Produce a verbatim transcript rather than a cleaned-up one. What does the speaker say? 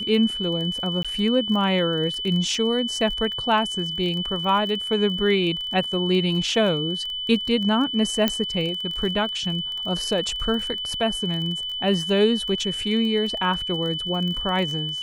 influence of a few admirers ensured separate classes being provided for the breed at the leading shows, it did not necessitate the production of such perfect specimens as those which a few years afterwards won prizes.